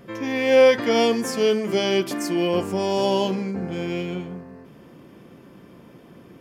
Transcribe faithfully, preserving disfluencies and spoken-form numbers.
der ganzen Welt zur Wonne.